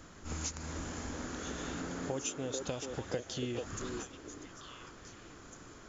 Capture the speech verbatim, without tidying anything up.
очная ставка какие